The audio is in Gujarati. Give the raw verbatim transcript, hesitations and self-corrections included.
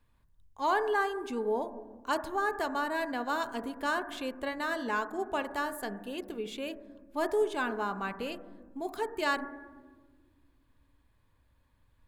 ઓનલાઇન જુઓ અથવા તમારા નવા અધિકારક્ષેત્રના લાગુ પડતા સંકેત વિશે વધુ જાણવા માટે મુખત્યાર